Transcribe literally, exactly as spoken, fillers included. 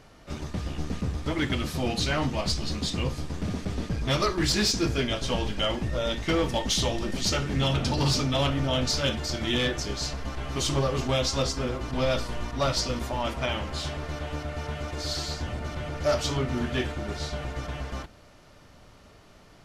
Nobody could afford sound blasters and stuff. Now that resistor thing I told you about, uh, Curvox sold it for seventy-nine dollars and ninety-nine cents in the eighties for something that was worth less than worth less than five pounds. It's absolutely ridiculous.